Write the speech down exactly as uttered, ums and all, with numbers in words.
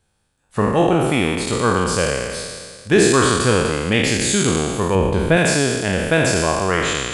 From open fields to urban settings, this versatility makes it suitable for both defensive and offensive operations.